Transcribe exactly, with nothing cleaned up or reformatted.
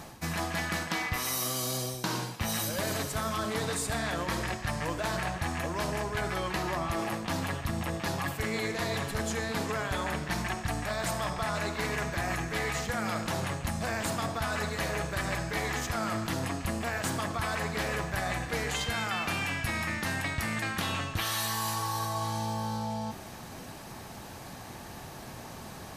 Every time I hear the sound of that roll rhythm rock, my feet ain't touching ground. Ask my body get a back big shot. Ask my body get a back big shot. Ask my body get a back big shot.